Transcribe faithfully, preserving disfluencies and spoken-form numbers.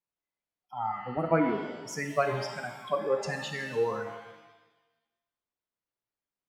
Uh, but what about you? Is there anybody who's kind of caught your attention or